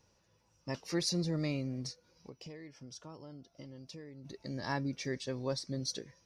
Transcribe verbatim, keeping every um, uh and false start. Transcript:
Macpherson's remains were carried from Scotland and interred in the Abbey Church of Westminster.